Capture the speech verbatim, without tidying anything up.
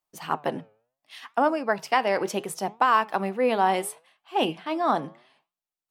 happen. And when we work together, we take a step back and we realise, hey, hang on,